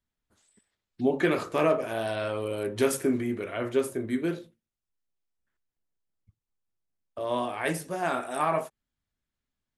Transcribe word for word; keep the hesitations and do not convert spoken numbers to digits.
ممكن اختار ابقى جاستن بيبر. عارف جاستن بيبر؟ اه، عايز بقى اعرف